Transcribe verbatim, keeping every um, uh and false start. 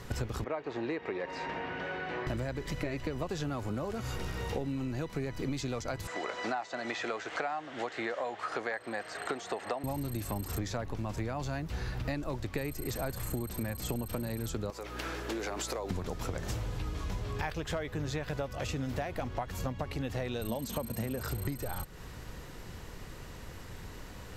Het hebben we gebruikt als een leerproject. En we hebben gekeken, wat is er nou voor nodig om een heel project emissieloos uit te voeren. Naast een emissieloze kraan wordt hier ook gewerkt met kunststof damwanden die van gerecycled materiaal zijn. En ook de keten is uitgevoerd met zonnepanelen, zodat er duurzaam stroom wordt opgewekt. Eigenlijk zou je kunnen zeggen dat als je een dijk aanpakt, dan pak je het hele landschap, het hele gebied aan.